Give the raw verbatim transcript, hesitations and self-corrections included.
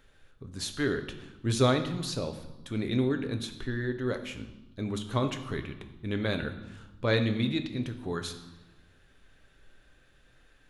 of the Spirit, resigned himself to an inward and superior direction, and was consecrated in a manner by an immediate intercourse